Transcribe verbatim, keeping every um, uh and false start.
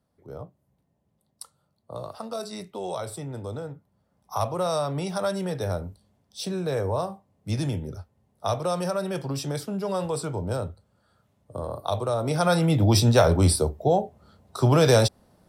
고요. 어, 한 가지 또 알 수 있는 거는 아브라함이 하나님에 대한 신뢰와 믿음입니다. 아브라함이 하나님의 부르심에 순종한 것을 보면 어, 아브라함이 하나님이 누구신지 알고 있었고 그분에 대한